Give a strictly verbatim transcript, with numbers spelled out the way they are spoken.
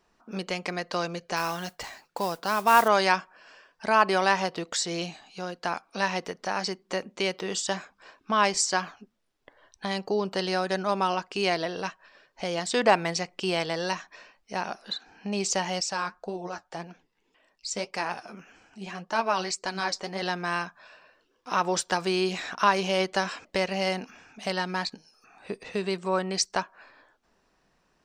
mitenkä me toimitaan on, että kootaan varoja radiolähetyksiä, joita lähetetään sitten tietyissä maissa näiden kuuntelijoiden omalla kielellä, heidän sydämensä kielellä. Ja niissä he saa kuulla tämän sekä ihan tavallista naisten elämää avustavia aiheita perheen elämän hy- hyvinvoinnista,